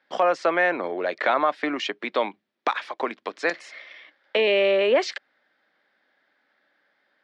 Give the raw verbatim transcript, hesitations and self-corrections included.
יכול לסמן, או אולי כמה אפילו, שפתאום פאף, הכל יתפוצץ? יש